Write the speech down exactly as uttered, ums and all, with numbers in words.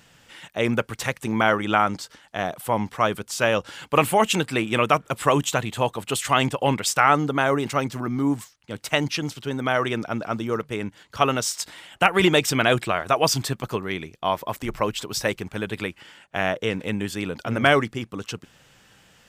aimed at protecting Maori land uh, from private sale. But unfortunately, you know, that approach that he took of just trying to understand the Maori and trying to remove, you know, tensions between the Maori and, and, and the European colonists, that really makes him an outlier. That wasn't typical, really, of, of the approach that was taken politically uh, in, in New Zealand. And the Maori people, it should be